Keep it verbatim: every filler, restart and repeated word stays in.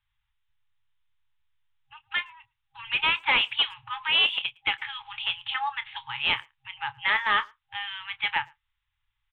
มันอุ่นไม่แน่ใจพี่อุ่นก็ไม่เห็นแต่คืออุ่นเห็นแค่ว่ามันสวยอ่ะมันแบบน่ารักเออมันจะแบบ